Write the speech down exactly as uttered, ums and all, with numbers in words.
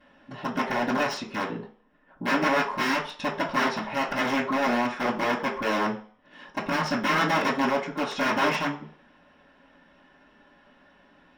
had become domesticated. Regular crops took the place of haphazard gulash for a break of prayer. The possibility of electrical starvation